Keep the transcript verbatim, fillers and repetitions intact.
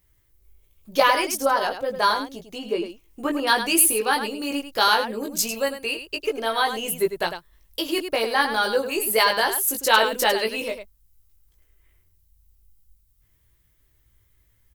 Garage ਦੁਆਰਾ ਪ੍ਰਦਾਨ ਕੀਤੀ ਗਈ ਬੁਨਿਆਦੀ ਸੇਵਾ ਨੇ ਮੇਰੀ ਕਾਰ ਨੂੰ ਜੀਵਨ 'ਤੇ ਇੱਕ ਨਵਾਂ ਲੀਜ਼ ਦਿੱਤਾ। ਇਹ ਪਹਿਲਾਂ ਨਾਲੋਂ ਵੀ ਜ਼ਿਆਦਾ ਸੁਚਾਰੂ ਚੱਲ ਰਹੀ ਹੈ।